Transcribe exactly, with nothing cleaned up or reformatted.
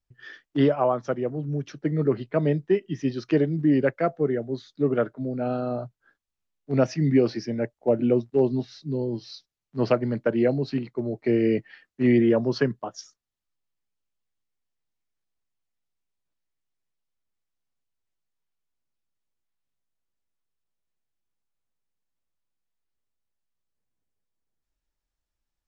y avanzaríamos mucho tecnológicamente y si ellos quieren vivir acá podríamos lograr como una, una simbiosis en la cual los dos nos, nos, nos alimentaríamos y como que viviríamos en paz.